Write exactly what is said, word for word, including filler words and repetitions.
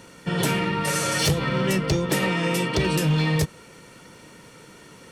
স্বপ্নে তোমায় কে